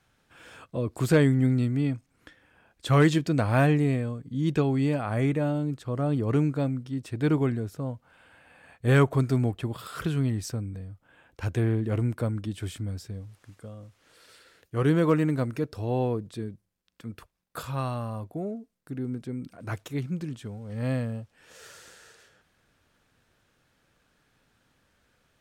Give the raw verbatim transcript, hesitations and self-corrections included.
어, 구사육육 님이 저희 집도 난리예요. 이 더위에 아이랑 저랑 여름 감기 제대로 걸려서 에어컨도 못 켜고 하루 종일 있었네요. 다들 여름 감기 조심하세요. 그러니까 여름에 걸리는 감기가 더 이제 좀 독하고 그러면 좀 낫기가 힘들죠. 예.